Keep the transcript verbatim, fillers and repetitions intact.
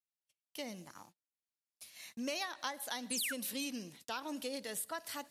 Genau. Mehr als ein bisschen Frieden. Darum geht es. Gott hat